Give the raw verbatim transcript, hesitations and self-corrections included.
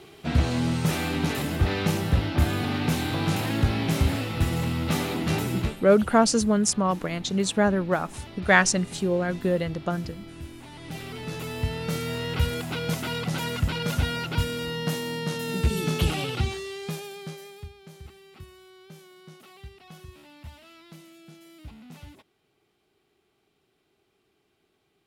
Road crosses one small branch and is rather rough. The grass and fuel are good and abundant.